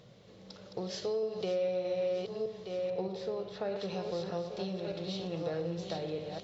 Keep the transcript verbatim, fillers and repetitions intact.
Also, they also try to have a healthy, nutrition, and balanced diet.